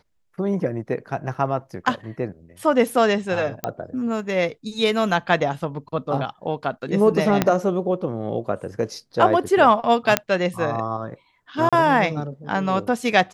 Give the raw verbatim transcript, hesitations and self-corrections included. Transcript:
雰囲気は似て、か、仲間っていうかあ、似てるのね。そうです、そうです。ああ、よかったです。なので、家の中で遊ぶことあ、が多かったです妹さんとね。遊ぶことも多かったですか、ちっちあ、ゃいもち時は。ろん多かあ、ったです。はーい。なるほど、はい。なるほあの、ど。年が